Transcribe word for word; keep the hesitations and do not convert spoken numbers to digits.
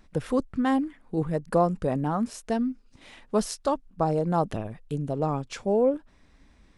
The footman, who had gone to announce them, was stopped by another in the large hall,